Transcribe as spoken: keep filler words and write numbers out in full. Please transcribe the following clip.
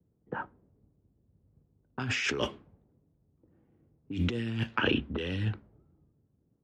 A šlo. Jde a jde